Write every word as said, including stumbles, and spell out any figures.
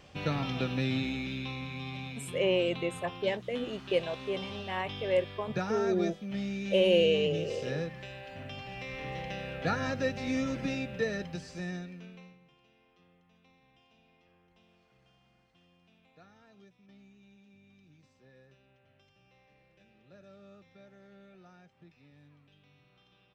Come to me. Eh, desafiantes y que no tienen nada que ver con tu eh, die that you be dead to sin. Die with me, he said, and let a better life begin.